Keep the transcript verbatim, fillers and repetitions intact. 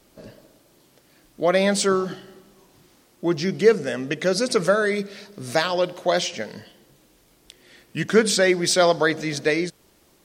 What answer would you give them? Because it's a very valid question. You could say we celebrate these days